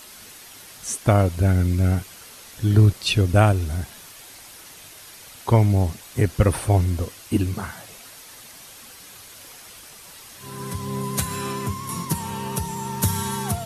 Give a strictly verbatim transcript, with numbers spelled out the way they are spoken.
Stadan Lucio Dalla, como è profondo il mare.